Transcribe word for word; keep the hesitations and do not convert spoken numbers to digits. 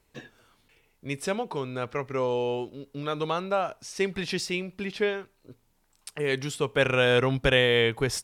Iniziamo con proprio una domanda semplice semplice, eh, giusto per rompere quest-